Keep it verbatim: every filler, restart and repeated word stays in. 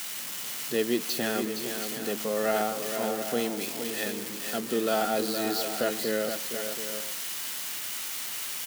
David Thiam, Deborah Ongwemi, and Abdullah Aziz Fakir.